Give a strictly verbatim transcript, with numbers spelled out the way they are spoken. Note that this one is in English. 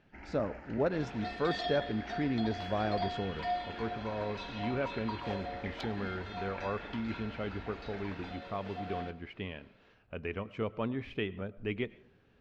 So, what is the first step in treating this vile disorder? Well, first of all, you have to understand as a consumer, there are fees inside your portfolio that you probably don't understand. Uh, they don't show up on your statement. They get